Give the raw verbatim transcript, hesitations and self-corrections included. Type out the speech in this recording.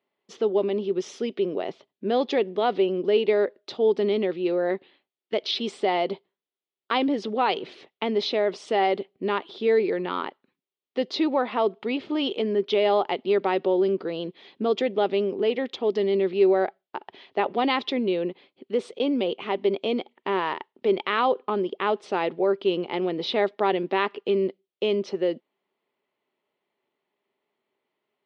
the woman he was sleeping with. Mildred Loving later told an interviewer that she said, "I'm his wife," and the sheriff said, "Not here, you're not." The two were held briefly in the jail at nearby Bowling Green. Mildred Loving later told an interviewer uh, that one afternoon, this inmate had been in uh, been out on the outside working, and when the sheriff brought him back in into the